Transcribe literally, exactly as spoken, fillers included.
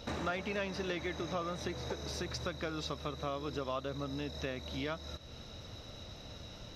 निन्यानवे से लेकर दो हज़ार छह तक का जो सफ़र था वो जवाद अहमद ने तय किया।